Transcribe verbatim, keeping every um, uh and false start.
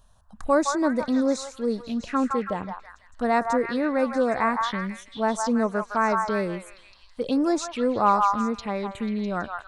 A portion of the English fleet encountered them, but after irregular actions, lasting over five days, the English drew off and retired to New York.